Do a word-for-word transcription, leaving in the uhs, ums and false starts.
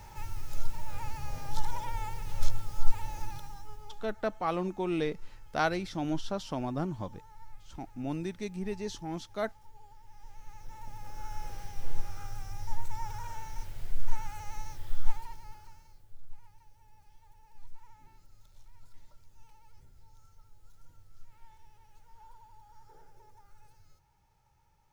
সংস্কারটা পালন করলে তার এই সমস্যার সমাধান হবে। মন্দিরকে ঘিরে যে সংস্কার